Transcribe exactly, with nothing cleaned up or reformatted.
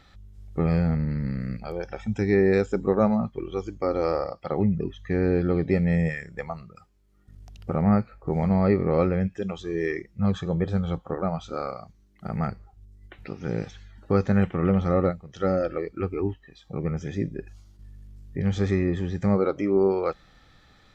Pues, a ver, la gente que hace programas, pues los hace para, para Windows, que es lo que tiene demanda. Para Mac, como no hay, probablemente no se, no se convierten esos programas a, a Mac. Entonces, puedes tener problemas a la hora de encontrar lo que, lo que busques o lo que necesites. Y no sé si su sistema operativo